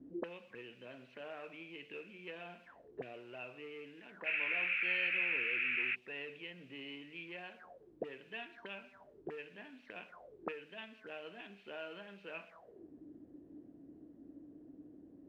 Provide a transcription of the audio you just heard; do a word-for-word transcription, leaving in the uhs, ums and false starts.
Per danza Vittoria, dalla vela como laucero, el lupe bien de día. Per danza, per danza, per danza, danza, danza.